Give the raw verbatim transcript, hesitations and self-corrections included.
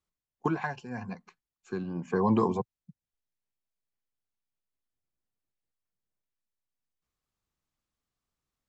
كل حاجه هتلاقيها هناك في ال... في فندق ابو ظبي.